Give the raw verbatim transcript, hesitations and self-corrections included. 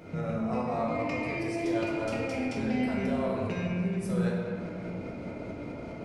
Uh, our opportunities here uh, can go so that